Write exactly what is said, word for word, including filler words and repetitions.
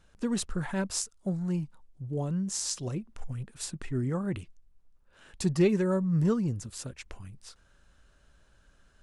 there was perhaps only one slight point of superiority. Today there are millions of such points.